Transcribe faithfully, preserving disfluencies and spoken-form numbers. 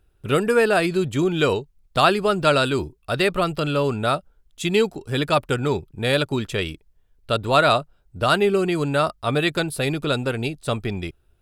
రెండువేల ఐదు జూన్లో తాలిబాన్ దళాలు అదే ప్రాంతంలో ఉన్న చినూక్ హెలికాప్టర్ను నేలకూల్చాయి, తద్వారా దానిలోని ఉన్న అమెరికన్ సైనికులందరినీ చంపింది.